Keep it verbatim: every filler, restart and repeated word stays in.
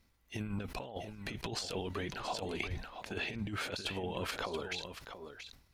In Nepal, people celebrate Holi, the Hindu festival of colors.